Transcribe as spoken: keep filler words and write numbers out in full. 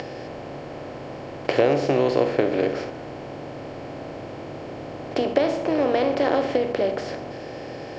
Grenzenlos auf Filmflex. Die besten Momente auf Filmflex.